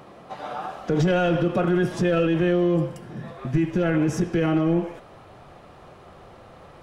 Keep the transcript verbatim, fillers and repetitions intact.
Takže do Pardubic přijel Liviu Dieter Nesipianou.